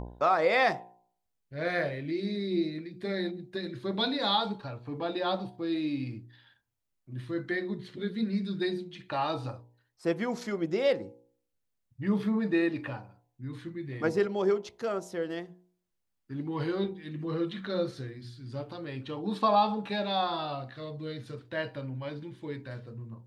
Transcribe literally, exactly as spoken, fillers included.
Ah, é? É, ele, ele, te- ele, te- ele foi baleado, cara. Foi baleado, foi. Ele foi pego desprevenido dentro de casa. Você viu o filme dele? Viu o filme dele, cara. Viu o filme Mas dele. ele morreu de câncer, né? Ele morreu, ele morreu de câncer, isso, exatamente. Alguns falavam que era aquela doença tétano, mas não foi tétano, não.